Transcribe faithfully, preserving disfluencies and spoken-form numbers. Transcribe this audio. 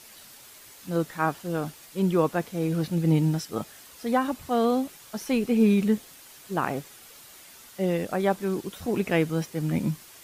noget kaffe og en jordbærkage hos en veninde osv. Så jeg har prøvet at se det hele live. Øh, og jeg blev utrolig grebet af stemningen.